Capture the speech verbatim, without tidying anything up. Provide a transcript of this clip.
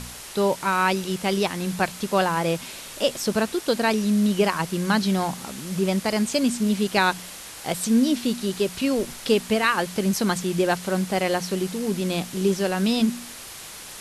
agli italiani in particolare e soprattutto tra gli immigrati. Immagino diventare anziani significa eh, significhi che più che per altri insomma si deve affrontare la solitudine, l'isolamento